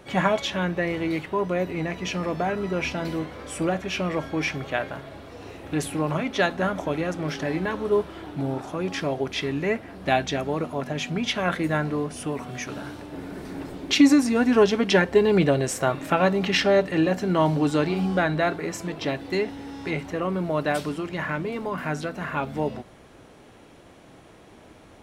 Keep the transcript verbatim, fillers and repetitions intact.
که هر چند دقیقه یک بار باید عینکشان را بر می داشتند و صورتشان را خشک می کردند. رستوران‌های جده هم خالی از مشتری نبود و مرغ‌های چاق و چله در جوار آتش می چرخیدند و سرخ می شدند. چیز زیادی راجع به جده نمی دانستم، فقط اینکه شاید علت نامگذاری این بندر به اسم جده به احترام مادر بزرگ همه ما حضرت حوا بود.